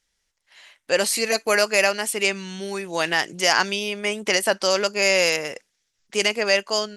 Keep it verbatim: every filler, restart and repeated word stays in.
Pero sí recuerdo que era una serie muy buena. Ya a mí me interesa todo lo que tiene que ver